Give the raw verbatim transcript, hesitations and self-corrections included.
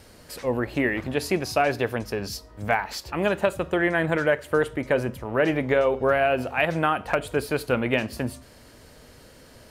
over here. You can just see the size difference is vast. I'm gonna test the thirty-nine hundred X first because it's ready to go, whereas I have not touched the system, again, since